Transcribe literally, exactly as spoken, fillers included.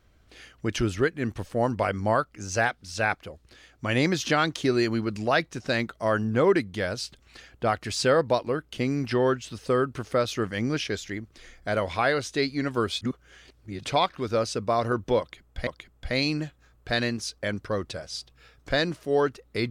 which was written and performed by Mark Zap Zaptel. My name is John Keeley, and we would like to thank our noted guest, Doctor Sarah Butler, King George the Third Professor of English History at Ohio State University. She talked with us about her book, Pain, Penance, and Protest, penned forth